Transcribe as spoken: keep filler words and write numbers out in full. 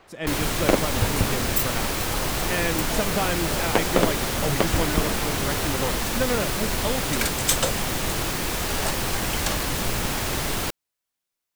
and just uh, try to tweak him perhaps. And sometimes uh, I feel like, oh, we just want to know what direction we're going. No, no, no, I told you.